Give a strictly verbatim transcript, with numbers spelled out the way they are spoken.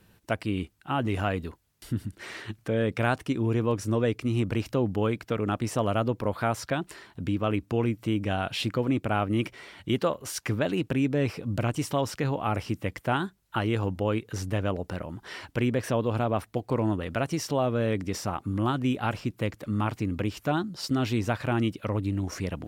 Taký ádi hajdu. To je krátky úryvok z novej knihy Brichtov boj, ktorú napísal Rado Procházka, bývalý politik a šikovný právnik. Je to skvelý príbeh bratislavského architekta a jeho boj s developerom. Príbeh sa odohráva v pokoronovej Bratislave, kde sa mladý architekt Martin Brichta snaží zachrániť rodinnú firmu.